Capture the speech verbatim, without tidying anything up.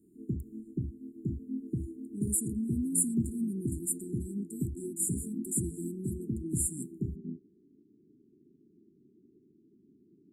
Los hermanos entran en el restaurante y exigen que se llame a la policía.